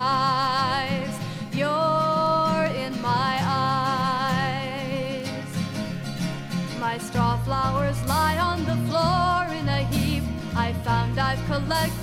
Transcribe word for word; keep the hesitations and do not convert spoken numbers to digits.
eyes, you're in my eyes. My straw flowers lie on the floor in a heap. I found I've collected